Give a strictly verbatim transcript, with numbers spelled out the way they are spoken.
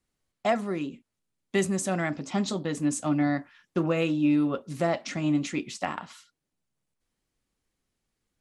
every business owner and potential business owner the way you vet, train, and treat your staff.